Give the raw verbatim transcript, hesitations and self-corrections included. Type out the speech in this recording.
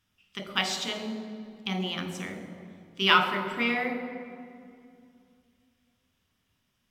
the question and the answer, the offered prayer,